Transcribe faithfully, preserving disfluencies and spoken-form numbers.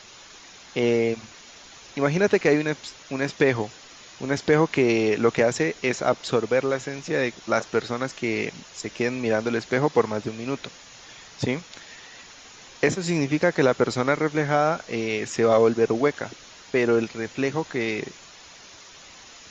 Eh, Imagínate que hay un, eps- un espejo, un espejo que lo que hace es absorber la esencia de las personas que se queden mirando el espejo por más de un minuto, ¿sí? Eso significa que la persona reflejada eh, se va a volver hueca, pero el reflejo que